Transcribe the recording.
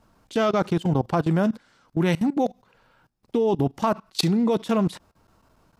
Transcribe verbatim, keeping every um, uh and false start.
숫자가 계속 높아지면 우리의 행복도 높아지는 것처럼